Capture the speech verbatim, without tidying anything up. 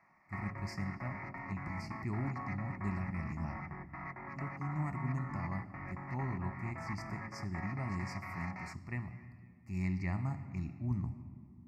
que representa el principio último de la realidad. Plotino argumentaba que todo lo que existe se deriva de esa fuente suprema, que él llama el Uno.